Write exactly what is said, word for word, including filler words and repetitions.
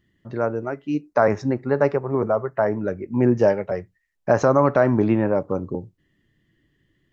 दिला देना कि टाइम से निकले, ताकि अपन को वहाँ पे टाइम लगे, मिल जाएगा टाइम। ऐसा ना हो टाइम मिल ही नहीं रहा अपन को।